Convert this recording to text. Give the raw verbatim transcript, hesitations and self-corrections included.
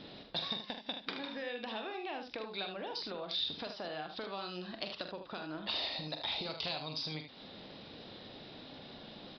Men du, det här var en ganska oglamorös loge, får jag säga, för att vara en äkta popstjärna. Nej, jag kräver inte så mycket.